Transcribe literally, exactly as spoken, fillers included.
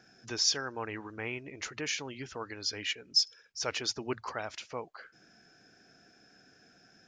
This ceremony remain in traditional youth organizations, such as the Woodcraft Folk.